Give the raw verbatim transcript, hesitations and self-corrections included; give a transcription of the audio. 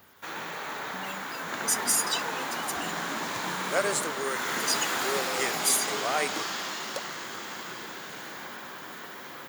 That is the word the world gives to I do.